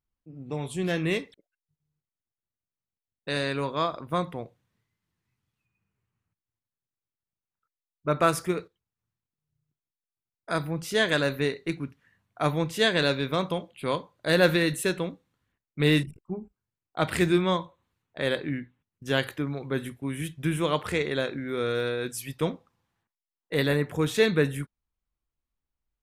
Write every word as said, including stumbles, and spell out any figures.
Dans une année, elle aura vingt ans. Bah parce que avant-hier, elle avait, écoute, avant-hier, elle avait vingt ans, tu vois. Elle avait dix-sept ans. Mais du coup, après-demain, elle a eu directement, bah du coup, juste deux jours après, elle a eu euh, huit ans. Et l'année prochaine, bah du